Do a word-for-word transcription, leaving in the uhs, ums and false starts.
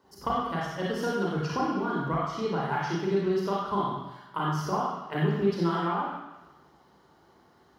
Podcast episode number twenty-one, brought to you by action figure blues dot com. I'm Scott, and with me tonight are...